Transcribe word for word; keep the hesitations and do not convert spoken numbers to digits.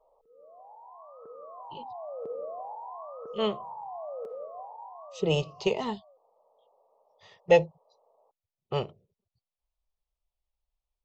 Mm, fritti, eh. Beh, mm.